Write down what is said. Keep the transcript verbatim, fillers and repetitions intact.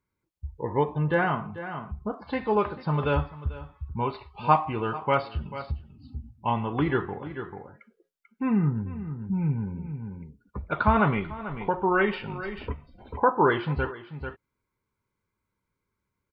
or vote them down. down. Let's take a look at some of the most popular questions on the leaderboard. leaderboard. Hmm. Hmm. Economy. Economy. Corporations. Corporations are